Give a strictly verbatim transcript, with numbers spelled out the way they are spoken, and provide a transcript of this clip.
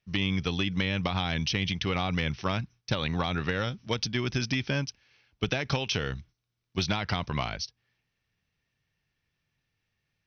being the lead man behind changing to an odd man front, telling Ron Rivera what to do with his defense. But that culture was not compromised.